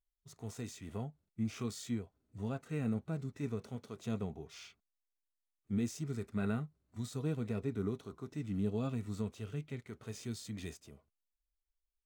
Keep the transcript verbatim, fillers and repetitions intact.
Conseil suivant, une chose sûre, vous raterez à n'en pas douter votre entretien d'embauche. Mais si vous êtes malin, vous saurez regarder de l'autre côté du miroir et vous en tirerez quelques précieuses suggestions.